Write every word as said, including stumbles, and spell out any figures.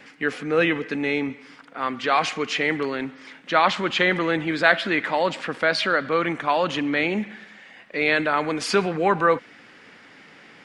You're familiar with the name um, Joshua Chamberlain. Joshua Chamberlain, he was actually a college professor at Bowdoin College in Maine. And uh, when the Civil War broke